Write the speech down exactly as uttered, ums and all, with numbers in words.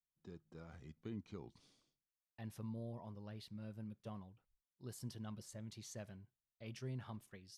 that uh, he'd been killed. And for more on the late Mervyn MacDonald, listen to number seventy-seven, Adrian Humphreys,